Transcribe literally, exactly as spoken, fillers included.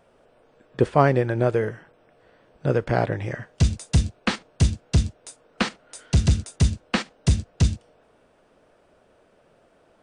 defined in another another pattern here.